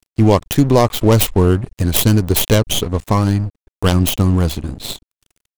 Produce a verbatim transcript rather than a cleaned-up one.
He walked two blocks westward and ascended the steps of a fine brownstone residence.